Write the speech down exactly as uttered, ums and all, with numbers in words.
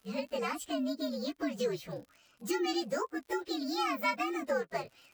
گھر تلاش کرنے کے لیے پرجوش ہوں جو میرے دو کتوں کے لیے آزادانہ طور پر